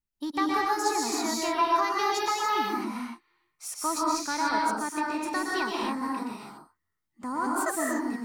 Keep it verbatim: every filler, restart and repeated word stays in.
委託物資の集計が完了したようね。少し力を使って手伝ってやったんだけど、どうつぶなんて